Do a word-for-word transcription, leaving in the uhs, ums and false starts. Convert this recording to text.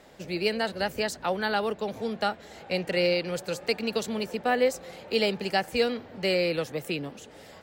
Viviendas gracias a una labor conjunta entre nuestros técnicos municipales y la implicación de los vecinos.